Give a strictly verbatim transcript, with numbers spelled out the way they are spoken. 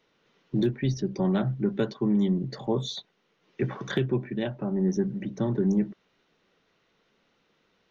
Depuis ce temps-là, le patronyme Tros est très populaire parmi les habitants de Dniepr.